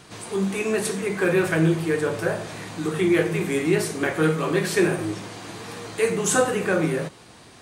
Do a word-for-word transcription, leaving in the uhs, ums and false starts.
उन तीन में से भी एक करियर फाइनल किया जाता है looking at the various macro economic scenario. एक दूसरा तरीका भी है